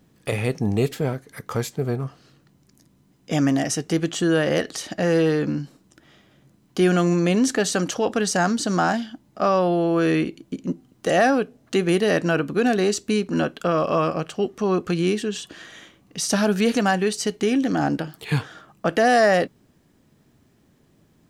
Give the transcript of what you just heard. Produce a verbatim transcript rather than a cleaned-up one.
At have et netværk af kristne venner? Jamen altså, det betyder alt. Øh, det er jo nogle mennesker, som tror på det samme som mig, og øh, der er jo det ved det, at når du begynder at læse Bibelen og, og, og, og tro på, på Jesus, så har du virkelig meget lyst til at dele det med andre. Ja. Og der,